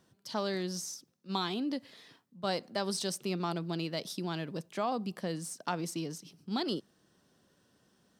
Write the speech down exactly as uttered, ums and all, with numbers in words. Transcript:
teller's mind, but that was just the amount of money that he wanted to withdraw because obviously his money.